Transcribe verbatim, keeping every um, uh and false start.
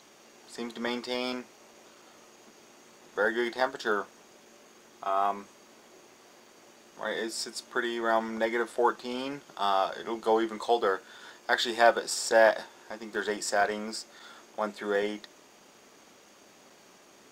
seems to maintain very good temperature. Um, right, it sits pretty around negative fourteen. Uh, it'll go even colder. I actually have it set, I think there's eight settings, one through eight.